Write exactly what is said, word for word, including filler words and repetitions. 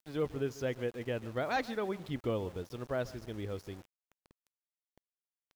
to do it for this segment. Again, Nebraska, actually, no, we can keep going a little bit. So Nebraska is going to be hosting